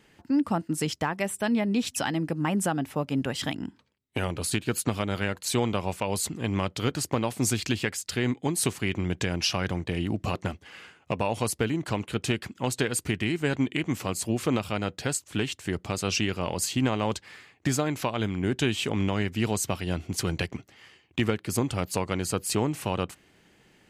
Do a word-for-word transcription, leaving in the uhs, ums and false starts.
konnten sich da gestern ja nicht zu einem gemeinsamen Vorgehen durchringen. Ja, und das sieht jetzt nach einer Reaktion darauf aus. In Madrid ist man offensichtlich extrem unzufrieden mit der Entscheidung der E U-Partner. Aber auch aus Berlin kommt Kritik. Aus der S P D werden ebenfalls Rufe nach einer Testpflicht für Passagiere aus China laut. Die seien vor allem nötig, um neue Virusvarianten zu entdecken. Die Weltgesundheitsorganisation fordert